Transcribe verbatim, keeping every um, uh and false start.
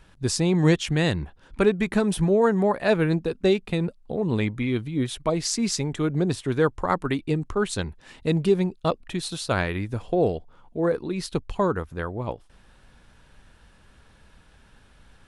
the same rich men, but it becomes more and more evident that they can only be of use by ceasing to administer their property in person and giving up to society the whole, or at least a part of their wealth.